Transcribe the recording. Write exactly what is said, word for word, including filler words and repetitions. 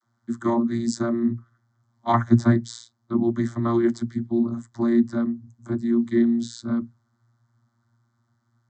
you've got these um, archetypes that will be familiar to people that have played um, video games. Uh,